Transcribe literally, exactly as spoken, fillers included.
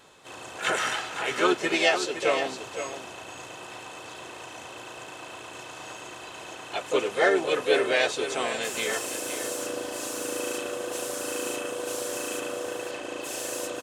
I go to the acetone. I put a very little bit of acetone in here.